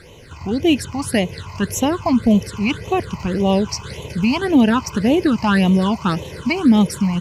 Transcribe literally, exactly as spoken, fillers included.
Kuldīgas pusē pat sākuma punkts ir kartupeļu lauks. Viena no raksta veidotājām laukā bija māksliniece